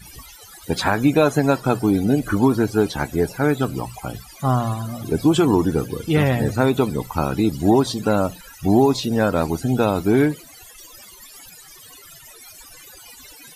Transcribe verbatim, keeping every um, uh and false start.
자기가 생각하고 있는 그곳에서의 자기의 사회적 역할, 아. 그러니까 소셜 롤이라고 하죠. 예. 네, 사회적 역할이 무엇이다, 무엇이냐라고 생각을